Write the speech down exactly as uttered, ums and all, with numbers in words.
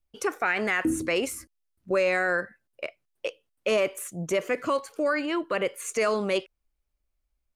to find that space where it, it's difficult for you, but it still makes